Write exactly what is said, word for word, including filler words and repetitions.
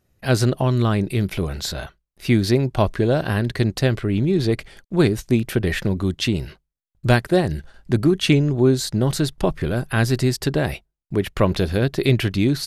as an online influencer, fusing popular and contemporary music with the traditional guzheng. Back then, the guzheng was not as popular as it is today, which prompted her to introduce